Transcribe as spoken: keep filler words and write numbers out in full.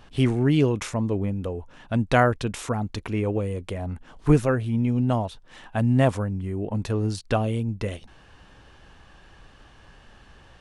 He reeled from the window, and darted frantically away again, whither he knew not, and never knew until his dying day.